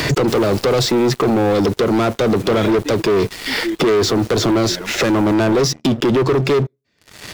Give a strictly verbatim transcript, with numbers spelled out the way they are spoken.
tanto la doctora Osiris como el doctor Mata, el doctor Arrieta, que, que son personas fenomenales y que yo creo que